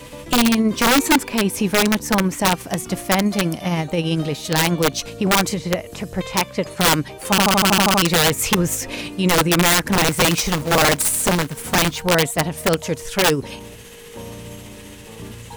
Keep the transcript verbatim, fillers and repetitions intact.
In Johnson's case, he very much saw himself as defending uh, the English language. He wanted to, to protect it from foreign leaders. He was, you know, the Americanization of words, some of the French words that had filtered through.